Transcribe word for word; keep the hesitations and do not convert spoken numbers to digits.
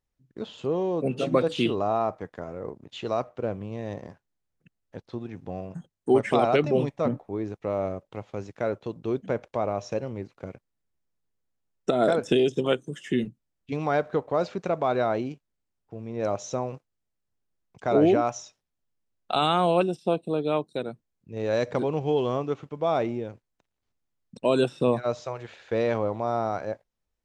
Eu sou do Com time da tambaqui. tilápia, cara. O tilápia pra mim é, é tudo de bom. Pô, Mas Pará tilápia é tem bom, muita né? coisa pra, pra fazer. Cara, eu tô doido pra ir pra Pará, sério mesmo, cara. Tá, Cara, você você vai curtir. tinha uma época que eu quase fui trabalhar aí com mineração, em Ou, Carajás, ah, olha só que legal, cara. né? Aí acabou não rolando, eu fui pra Bahia. Olha só. Mineração de ferro é uma.